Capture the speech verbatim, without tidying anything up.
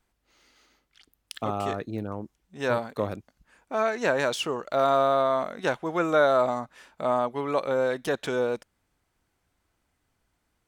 Okay. Uh, you know, oh, Yeah. go ahead. Uh, yeah. Yeah. Sure. Uh, yeah. We will. Uh, uh, we will uh, get to